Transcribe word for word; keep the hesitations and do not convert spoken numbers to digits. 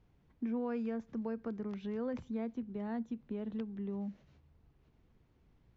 джой я с тобой подружилась я тебя теперь люблю